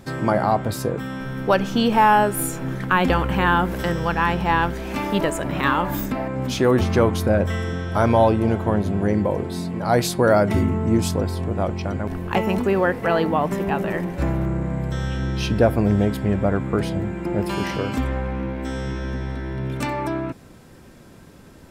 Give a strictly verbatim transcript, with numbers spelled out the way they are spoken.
my opposite. What he has, I don't have, and what I have, he doesn't have. She always jokes that I'm all unicorns and rainbows. I swear I'd be useless without Jenna. I think we work really well together. She definitely makes me a better person, that's for sure.